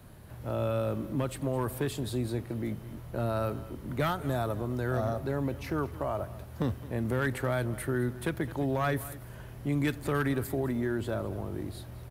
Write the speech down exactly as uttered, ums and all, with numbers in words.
uh, much more efficiencies that can be uh, gotten out of them. They're, uh, a, they're a mature product hmm. and very tried and true. Typical life, you can get thirty to forty years out of one of these.